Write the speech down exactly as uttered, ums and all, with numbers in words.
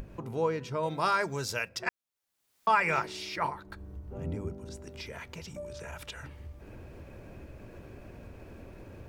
voyage home, I was attacked by a shark. I knew it was the jacket he was after.